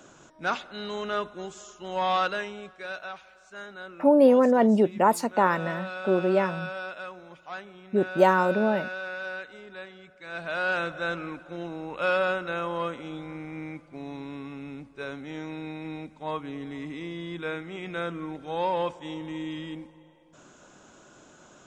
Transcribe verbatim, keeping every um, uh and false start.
نحن نقص عليك أحسن พรุ่งนี้วันวันหยุดราชการนะรู้หรือยังหยุดยาวด้วย هذا القرآن وإن كنت من قبله لمن الغافلين